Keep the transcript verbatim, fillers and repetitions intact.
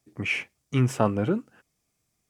etmiş insanların